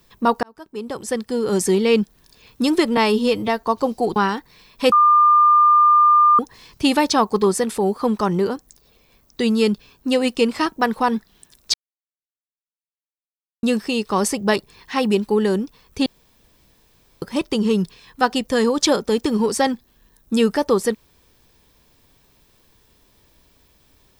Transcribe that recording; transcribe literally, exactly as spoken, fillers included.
báo cáo các biến động dân cư ở dưới lên. Những việc này hiện đã có công cụ hóa, hệ thì vai trò của tổ dân phố không còn nữa. Tuy nhiên, nhiều ý kiến khác băn khoăn. Nhưng khi có dịch bệnh hay biến cố lớn thì hết tình hình và kịp thời hỗ trợ tới từng hộ dân, như các tổ dân